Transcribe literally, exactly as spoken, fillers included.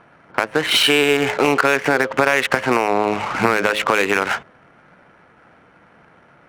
Ca să și încă sunt în recuperare și ca să nu, nu ne dau și colegilor.